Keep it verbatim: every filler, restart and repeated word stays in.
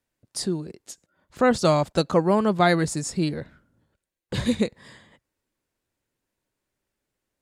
to it. First off, the coronavirus is here.